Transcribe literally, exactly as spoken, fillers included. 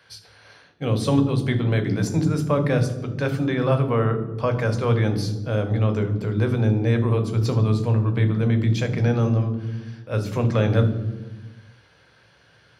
You know, some of those people may be listening to this podcast, but definitely a lot of our podcast audience, um, you know, they're they're living in neighbourhoods with some of those vulnerable people. They may be checking in on them as frontline help.